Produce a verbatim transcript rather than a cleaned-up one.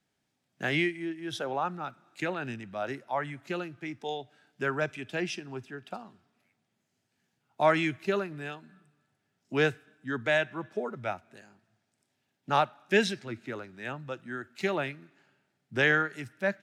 Now, you, you, you say, well, I'm not killing anybody. Are you killing people, their reputation with your tongue? Are you killing them with your bad report about them? Not physically killing them, but you're killing their effectiveness